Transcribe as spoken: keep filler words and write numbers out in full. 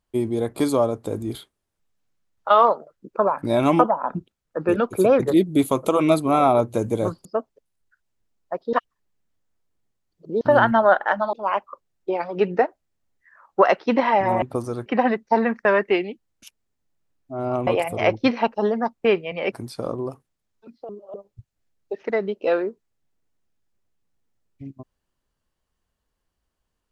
بيركزوا على التقدير. اه طبعا. يعني هم طبعا البنوك في لازم. التدريب بيفلتروا الناس بناء على التقديرات. بالظبط. اكيد. ليه بقى؟ مم. انا انا معاك يعني جدا. واكيد أنا ه... منتظرك. اكيد هنتكلم سوا تاني. أنا أكتر يعني والله. اكيد هكلمك تاني يعني اكيد. إن شاء الله. ان شاء الله. شكرا ليك قوي.